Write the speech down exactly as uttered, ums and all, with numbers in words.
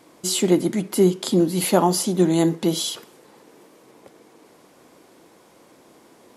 Messieurs les députés, qui nous différencie de l'U M P